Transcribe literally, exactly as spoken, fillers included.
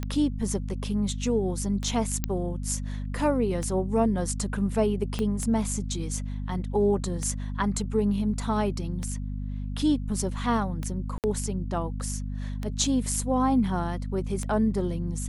keepers of the king's jewels and chessboards, couriers or runners to convey the king's messages and orders and to bring him tidings, keepers of hounds and coursing dogs, a chief swineherd with his underlings,